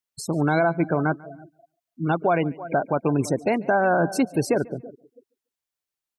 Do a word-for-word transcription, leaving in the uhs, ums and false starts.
Son una gráfica, una, una cuatro mil setenta existe, ¿cierto?